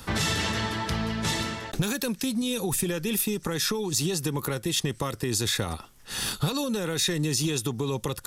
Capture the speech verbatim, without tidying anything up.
На гэтым тыдні ў Філадэльфіі прайшоў з'езд дэмакратычнай партыі ЗША. Галоўнае рашэнне з'езду было